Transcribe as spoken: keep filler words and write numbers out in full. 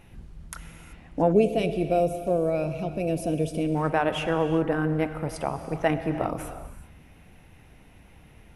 Well, we thank you both for uh, helping us understand more about it. Cheryl Wu Dunn, Nick Kristof, we thank you both.